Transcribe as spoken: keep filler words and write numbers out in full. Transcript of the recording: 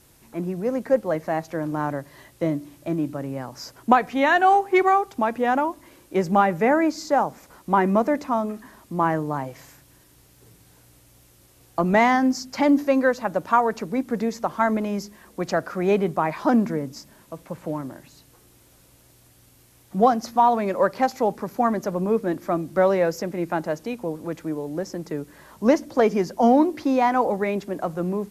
And he really could play faster and louder than anybody else. My piano, he wrote, my piano, is my very self, my mother tongue, my life. A man's ten fingers have the power to reproduce the harmonies which are created by hundreds of performers. Once, following an orchestral performance of a movement from Berlioz's Symphonie Fantastique, which we will listen to, Liszt played his own piano arrangement of the movement